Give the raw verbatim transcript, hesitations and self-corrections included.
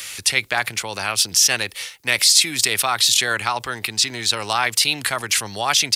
to take back control of the House and Senate next Tuesday. Fox's Jared Halpern continues our live team coverage from Washington.